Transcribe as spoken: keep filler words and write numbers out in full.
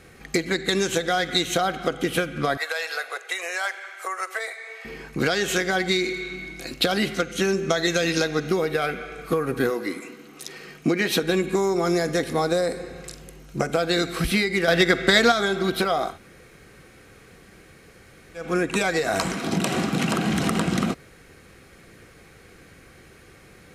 इसमें केंद्र सरकार की साठ प्रतिशत भागीदारी लगभग तीन हजार करोड़ रुपए, राज्य सरकार की चालीस प्रतिशत भागीदारी लगभग दो हजार करोड़ रुपए होगी। मुझे सदन को माननीय अध्यक्ष महोदय बताते हुए खुशी है कि राज्य का पहला व दूसरा पूर्ण किया गया है।